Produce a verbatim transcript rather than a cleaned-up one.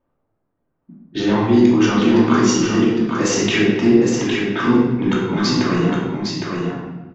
J'ai envie aujourd'hui de préciser, la sécurité, ainsi que tous nos concitoyens.